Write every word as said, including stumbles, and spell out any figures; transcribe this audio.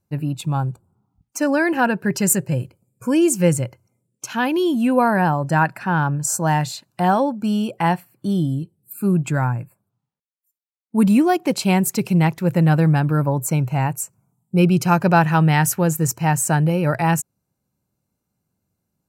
of each month. To learn how to participate, please visit tinyurl.com slash LBFE food drive. Would you like the chance to connect with another member of Old Saint Pat's? Maybe talk about how Mass was this past Sunday or ask